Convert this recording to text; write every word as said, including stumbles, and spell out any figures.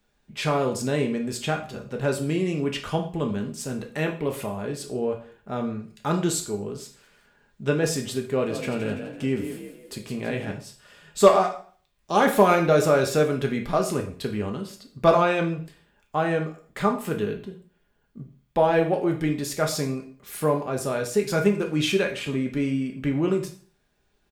child's name in this chapter that has meaning which complements and amplifies or um, underscores the message that God is trying to give to King Ahaz. So I, I find Isaiah seven to be puzzling, to be honest, but I am I am comforted by what we've been discussing from Isaiah six. I think that we should actually be, be willing to